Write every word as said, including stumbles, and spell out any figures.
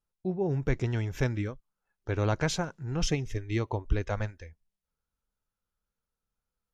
Hubo un pequeño incendio, pero la casa no se incendió completamente.